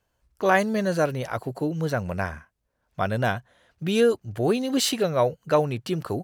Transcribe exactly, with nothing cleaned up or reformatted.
client मेनेजारनि आखुखौ मोजां मोना, मानोना बियो बयनिबो सिगाङाव गावनि टीमखौ